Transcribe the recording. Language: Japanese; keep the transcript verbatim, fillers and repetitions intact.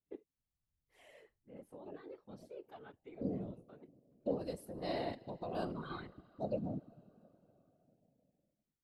で、そんなに欲しいかなっていうね、本当に。そうですね。だからまあ、まあでも